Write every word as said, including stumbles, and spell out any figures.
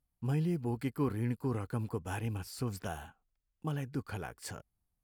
मैले बोकेको ऋणको रकमको बारेमा सोच्दा मलाई दुःख लाग्छ।